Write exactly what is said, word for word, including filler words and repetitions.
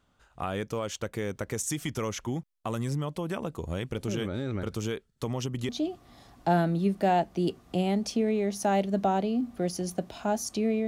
a je to až také, také sci-fi trošku, ale nie sme od toho ďaleko, hej? Pretože, nie sme, nie sme. Pretože to môže byť... Um, you've got the anterior side of the body versus the posterior